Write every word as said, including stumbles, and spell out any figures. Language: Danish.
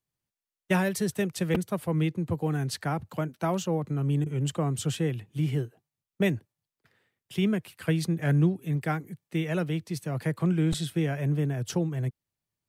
Jeg har altid stemt til venstre for midten på grund af en skarp grøn dagsorden og mine ønsker om social lighed. Men klimakrisen er nu engang det allervigtigste og kan kun løses ved at anvende atomenergi.